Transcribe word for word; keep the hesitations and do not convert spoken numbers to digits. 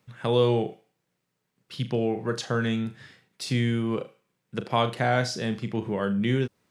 hello, people returning to the podcast and people who are new.